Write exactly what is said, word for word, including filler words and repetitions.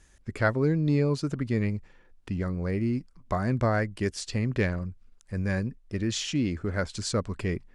The cavalier kneels at the beginning, the young lady by and by gets tamed down, and then it is she who has to supplicate,